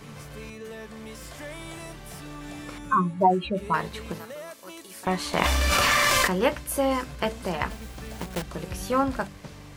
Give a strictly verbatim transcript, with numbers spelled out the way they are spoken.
А, да, еще парочку забыла. Вот и Фраше. Коллекция Эте. Это коллекцион, как